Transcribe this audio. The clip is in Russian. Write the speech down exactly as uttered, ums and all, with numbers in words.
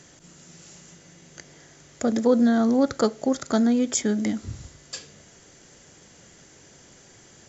подводная лодка куртка на ютубе